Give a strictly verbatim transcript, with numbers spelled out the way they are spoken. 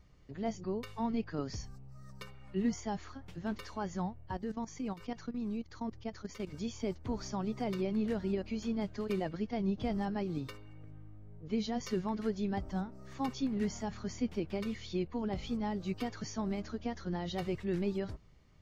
Glasgow, en Écosse. Le Safre, vingt-trois ans, a devancé en quatre minutes trente-quatre secondes dix-sept pour cent l'Italienne Hilaria Cusinato et la Britannique Anna Miley. Déjà ce vendredi matin, Fantine Le Safre s'était qualifiée pour la finale du quatre cents mètres quatre nages avec le meilleur